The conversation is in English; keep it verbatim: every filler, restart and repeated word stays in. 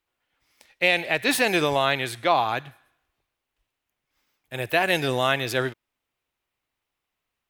And at this end of the line is God, and at that end of the line is everybody.